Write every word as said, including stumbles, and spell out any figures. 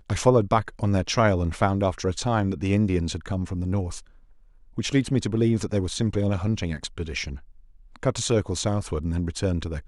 I followed back on their trail and found after a time that the Indians had come from the north, which leads me to believe that they were simply on a hunting expedition. Cut a circle southward and then returned to their